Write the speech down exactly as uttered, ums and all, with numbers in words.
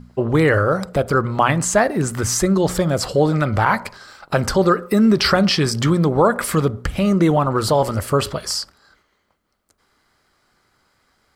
aware that their mindset is the single thing that's holding them back until they're in the trenches doing the work for the pain they want to resolve in the first place.